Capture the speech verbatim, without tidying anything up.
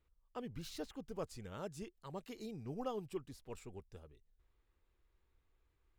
আমি বিশ্বাস করতে পারছি না যে আমাকে এই নোংরা অঞ্চলটি স্পর্শ করতে হবে।